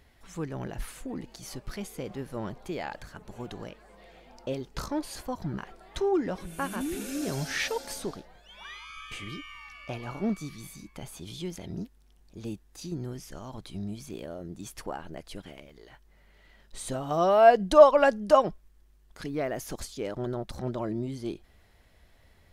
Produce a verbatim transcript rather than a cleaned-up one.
Volant la foule qui se pressait devant un théâtre à Broadway, elle transforma tous leurs parapluies en chauves-souris. Puis, elle rendit visite à ses vieux amis, les dinosaures du Muséum d'histoire naturelle. « Ça dort là-dedans !» cria la sorcière en entrant dans le musée.